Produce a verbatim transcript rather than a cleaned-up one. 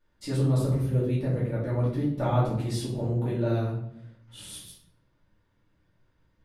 sia sul nostro profilo Twitter perché l'abbiamo ritwittato, che su comunque il...